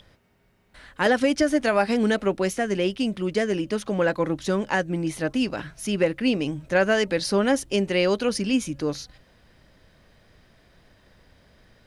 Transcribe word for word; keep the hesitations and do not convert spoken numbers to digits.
A la fecha se trabaja en una propuesta de ley que incluya delitos como la corrupción administrativa, cibercrimen, trata de personas, entre otros ilícitos.